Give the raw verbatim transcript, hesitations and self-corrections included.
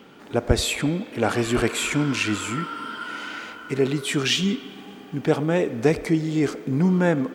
la passion et la résurrection de Jésus. Et la liturgie nous permet d'accueillir nous-mêmes